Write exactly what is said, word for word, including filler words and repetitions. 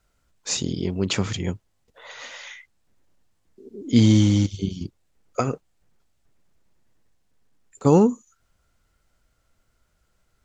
Sí, es mucho frío. Y... ah, ¿cómo?